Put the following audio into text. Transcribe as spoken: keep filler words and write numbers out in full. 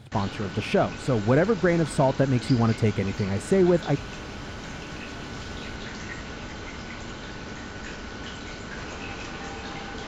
sponsor of the show. So whatever grain of salt that makes you want to take anything I say with, I...